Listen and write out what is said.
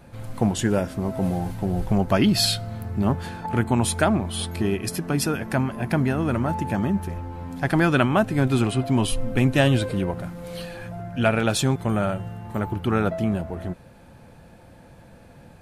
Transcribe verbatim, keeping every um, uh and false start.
como ciudad, ¿no? como, como, como país, ¿no? Reconozcamos que este país ha, ha cambiado dramáticamente. Ha cambiado dramáticamente desde los últimos veinte años de que llevo acá. La relación con la, con la cultura latina, por ejemplo.